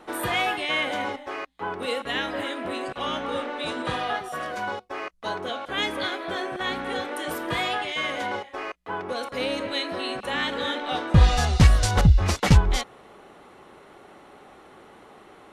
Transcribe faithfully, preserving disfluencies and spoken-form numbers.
saying without him we all would be lost. But the price of the life you're displaying was paid when he died on a cross.